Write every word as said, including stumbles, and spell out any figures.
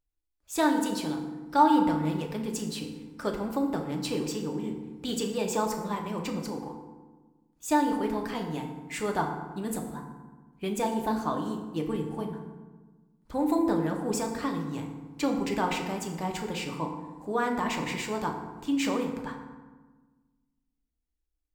项羽进去了，高印等人也跟着进去，可童风等人却有些犹豫，毕竟燕萧从来没有这么做过。项羽回头看一眼，说道：“你们怎么了？人家一番好意也不领会吗？”童风等人互相看了一眼，正不知道是该进该出的时候，胡安打手势说道：“听首领的吧。”